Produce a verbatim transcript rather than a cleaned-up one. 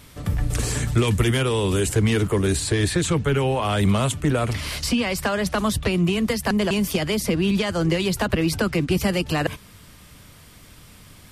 Lo primero de este miércoles es eso, pero hay más, Pilar. Sí, a esta hora estamos pendientes también de la audiencia de Sevilla, donde hoy está previsto que empiece a declarar